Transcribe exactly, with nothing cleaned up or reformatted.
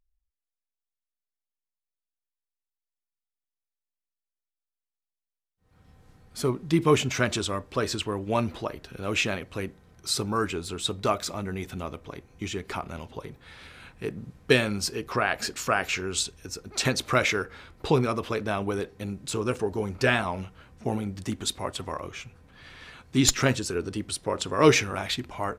So deep ocean trenches are places where one plate, an oceanic plate, submerges or subducts underneath another plate, usually a continental plate. It bends, it cracks, it fractures, it's intense pressure pulling the other plate down with it, and so therefore going down, forming the deepest parts of our ocean. These trenches that are the deepest parts of our ocean are actually part